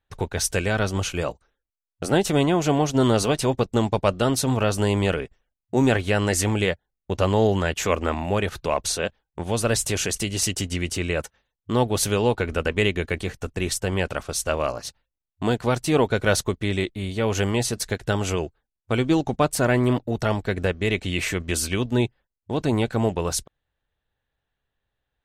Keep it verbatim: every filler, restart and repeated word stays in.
Тко Костыля размышлял. Знаете, меня уже можно назвать опытным попаданцем в разные миры. Умер я на Земле, утонул на Черном море в Туапсе в возрасте шестидесяти девяти лет. Ногу свело, когда до берега каких-то триста метров оставалось. Мы квартиру как раз купили, и я уже месяц как там жил. Полюбил купаться ранним утром, когда берег еще безлюдный, вот и некому было спать.